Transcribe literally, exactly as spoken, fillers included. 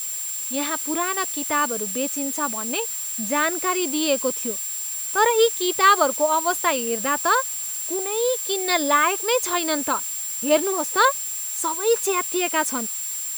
यहाँ पुराना किताबहरू बेचिन्छ भन्ने जानकारी दिइएको थियो तर यी किताबहरूको अवस्था हेर्दा त कुनै किन्न लायक नै छैनन् त। हेर्नुहोस् त, सबै च्यातिएका छन्।